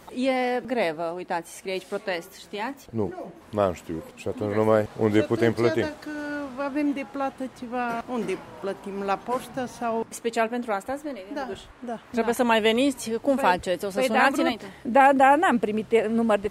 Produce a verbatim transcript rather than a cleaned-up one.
E grevă, uitați, scrie aici protest, știați? Nu, n-am știut. Și atunci numai unde putem plăti? Dacă avem de plată ceva, unde plătim? La poștă sau... Special pentru asta ați venit? Da, da. Trebuie da. să mai veniți? Cum păi, faceți? O să păi sunați da, înainte? Da, da, n-am primit număr de